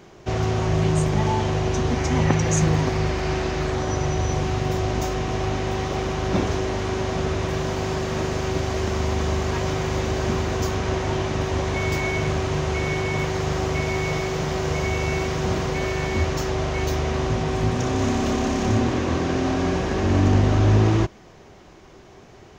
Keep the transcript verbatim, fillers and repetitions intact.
It's there to protect us all.